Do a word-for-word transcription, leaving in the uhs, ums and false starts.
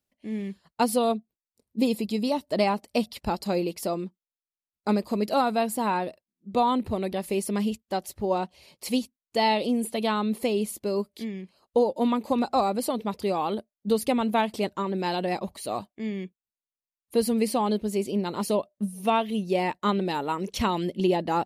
Mm. Alltså, vi fick ju veta det att Ecpat har ju liksom ja, men kommit över så här barnpornografi som har hittats på Twitter, Instagram, Facebook. Mm. Och om man kommer över sånt material, då ska man verkligen anmäla det också. Mm. För som vi sa nu precis innan, alltså varje anmälan kan leda